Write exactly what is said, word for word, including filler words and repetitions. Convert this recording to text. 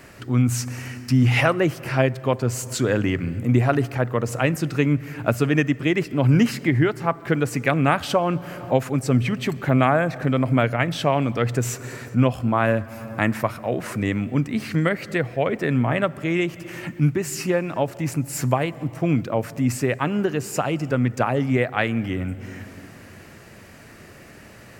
uns die Herrlichkeit Gottes zu erleben, in die Herrlichkeit Gottes einzudringen. Also wenn ihr die Predigt noch nicht gehört habt, könnt ihr sie gerne nachschauen auf unserem YouTube-Kanal. Könnt ihr noch mal reinschauen und euch das noch mal einfach aufnehmen. Und ich möchte heute in meiner Predigt ein bisschen auf diesen zweiten Punkt, auf diese andere Seite der Medaille eingehen.